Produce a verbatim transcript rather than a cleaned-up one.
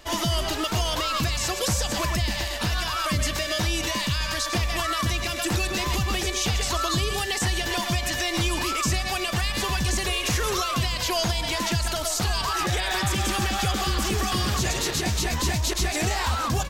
Check it out.